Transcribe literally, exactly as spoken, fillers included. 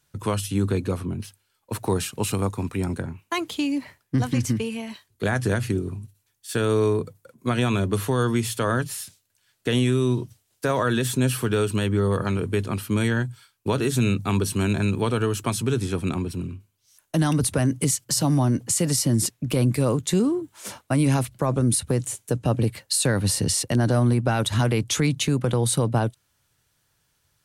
across the U K government. Of course, also welcome, Priyanka. Thank you. Lovely to be here. Glad to have you. So, Marianne, before we start, can you tell our listeners, for those maybe who are a bit unfamiliar, what is an ombudsman and what are the responsibilities of an ombudsman? An ombudsman is someone citizens can go to when you have problems with the public services, and not only about how they treat you, but also about